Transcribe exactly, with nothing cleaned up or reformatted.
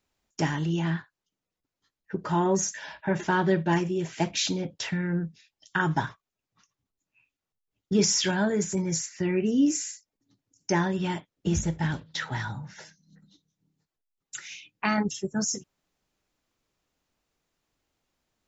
Dahlia, who calls her father by the affectionate term Abba. Yisrael is in his thirties. Dahlia is about twelve. And for those of